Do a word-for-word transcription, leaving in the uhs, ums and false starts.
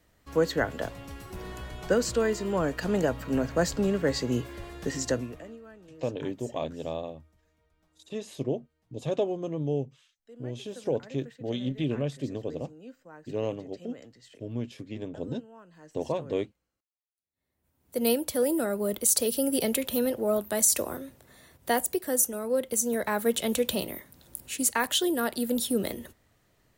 Sports Roundup. Those stories and more coming up from Northwestern University. This is W N U R News. 일단 의도가 아니라 실수로 뭐 살다 보면은 뭐 뭐 실수로 어떻게 뭐 일이 일어날 수도 있는 거잖아. 일어나는 거고 몸을 죽이는 거는 너가 너의. The name Tilly Norwood is taking the entertainment world by storm. That's because Norwood isn't your average entertainer. She's actually not even human.